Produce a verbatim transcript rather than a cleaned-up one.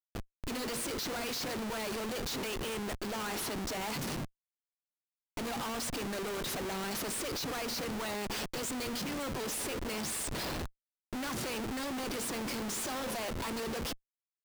you know, the situation where you're literally in life and death and you're asking the Lord for life, a situation where there's an incurable sickness, nothing, no medicine can solve it, and you're looking